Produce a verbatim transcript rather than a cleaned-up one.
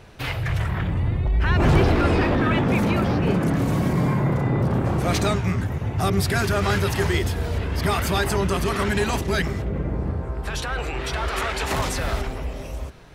Habe Sichtkontakt für Retribution. Verstanden. Haben Skelter im Einsatzgebiet. Scar zwei zur Unterdrückung in die Luft bringen. Verstanden. Starterflug sofort, Sir.